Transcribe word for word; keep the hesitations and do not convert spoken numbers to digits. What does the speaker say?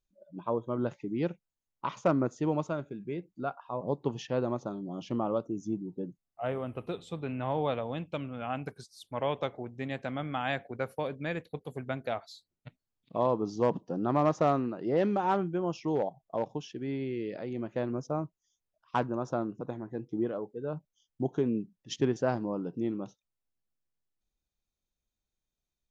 محوش مبلغ كبير، احسن ما تسيبه مثلا في البيت، لا حطه في الشهاده مثلا عشان مع الوقت يزيد وكده. ايوه، انت تقصد ان هو لو انت من عندك استثماراتك والدنيا تمام معاك وده فائض مالي تحطه في البنك احسن. اه بالظبط، انما مثلا يا اما اعمل بيه مشروع او اخش بيه اي مكان مثلا، حد مثلا فاتح مكان كبير او كده، ممكن تشتري سهم ولا اتنين مثلا.